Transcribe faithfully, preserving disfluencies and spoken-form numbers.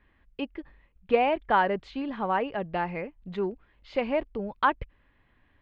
ਇੱਕ ਗ਼ੈਰ ਕਾਰਜਸ਼ੀਲ ਹਵਾਈ ਅੱਡਾ ਹੈ ਜੋ ਸ਼ਹਿਰ ਤੋਂ ਅੱਠ